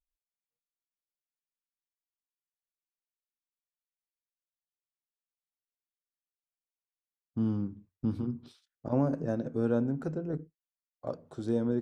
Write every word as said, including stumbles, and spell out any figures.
Hmm. Hı hı. Ama yani öğrendiğim kadarıyla A- Kuzey Amerika